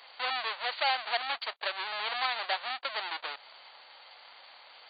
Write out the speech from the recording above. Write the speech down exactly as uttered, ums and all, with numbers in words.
ಒಂದು ಹೊಸ ಧರ್ಮಛತ್ರವು ನಿರ್ಮಾಣದ ಹಂತದಲ್ಲಿದೆ.